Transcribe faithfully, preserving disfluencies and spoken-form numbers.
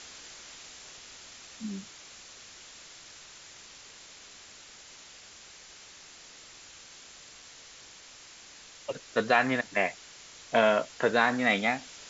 Ừm. Thật ra như này nè, ờ, thật ra như này nhá,